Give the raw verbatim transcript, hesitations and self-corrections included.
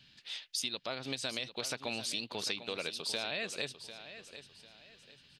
Si lo pagas mes a mes, cuesta como cinco o seis dólares. O sea, es, es,